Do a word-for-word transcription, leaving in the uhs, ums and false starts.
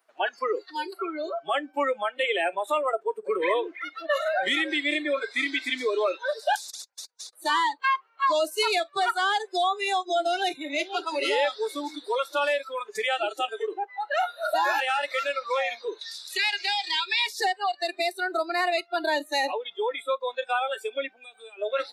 மண்புழு மண்புழு மண்புழு மண்டையில மசால் வடை போட்டு கொடு. விரும்பி விரும்பி ஒண்ணு திரும்பி திரும்பி வருவாள். சார் கொசு எப்ப சார் கோமியோ போடணும்? கொசுவுக்கு கொலஸ்ட்ராலே இருக்கு, உனக்கு தெரியாது. அடுத்த கொடு. யாருக்கு என்ன நோய் இருக்கும்? சார் ரமேஷ் ஒருத்தர் பேசணும்னு ரொம்ப நேரம் வெயிட் பண்றாரு சார். அவரு ஜோடி ஷோக்கு வந்திருக்காங்க. செம்மொழி பூங்கா